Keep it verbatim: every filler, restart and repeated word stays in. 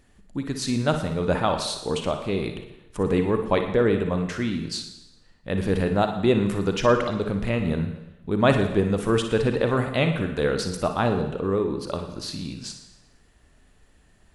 We could see nothing of the house or stockade, for they were quite buried among trees, and if it had not been for the chart on the companion, we might have been the first that had ever anchored there since the island arose out of the seas.